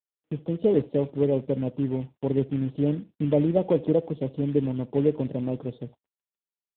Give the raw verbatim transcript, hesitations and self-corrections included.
La existencia de software alternativo, por definición, invalida cualquier acusación de monopolio contra Microsoft.